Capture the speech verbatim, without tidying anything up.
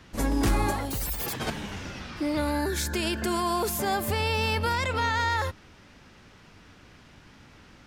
Nu știi tu să fii bărbat.